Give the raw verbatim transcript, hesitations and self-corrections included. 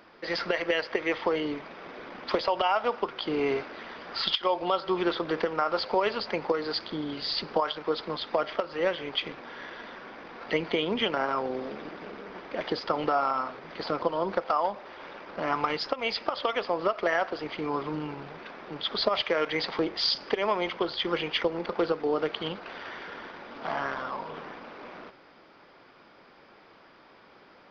O registro da R B S T V foi, foi saudável, porque se tirou algumas dúvidas sobre determinadas coisas. Tem coisas que se pode, tem coisas que não se pode fazer. A gente até entende, né, o, a questão, da, questão econômica e tal. É, mas também se passou a questão dos atletas. Enfim, houve um, uma discussão. Acho que a audiência foi extremamente positiva. A gente tirou muita coisa boa daqui. É,